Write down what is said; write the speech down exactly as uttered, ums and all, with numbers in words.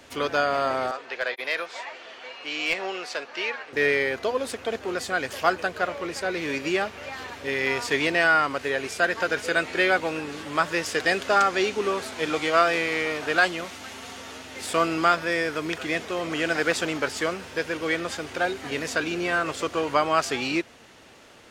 Flota de carabineros, y es un sentir de todos los sectores poblacionales. Faltan carros policiales y hoy día eh, se viene a materializar esta tercera entrega con más de setenta vehículos en lo que va de, del año. Son más de dos mil quinientos millones de pesos en inversión desde el gobierno central, y en esa línea nosotros vamos a seguir.